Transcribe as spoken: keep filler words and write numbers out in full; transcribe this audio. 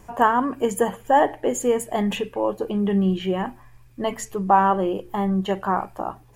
Batam is the third busiest entry port to Indonesia, next to Bali and Jakarta.